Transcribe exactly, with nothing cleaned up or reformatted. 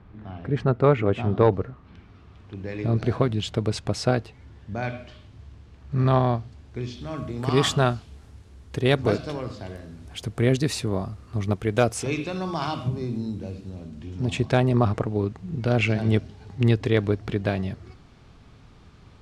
Кришна тоже очень добр. Он приходит, чтобы спасать. Но Кришна требует, что прежде всего нужно предаться. Но Чайтанья Махапрабху даже не, не требует предания.